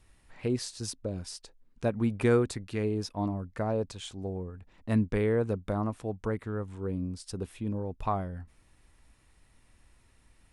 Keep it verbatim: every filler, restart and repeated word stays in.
Haste is best, that we go to gaze on our Geatish lord, and bear the bountiful breaker of rings to the funeral pyre.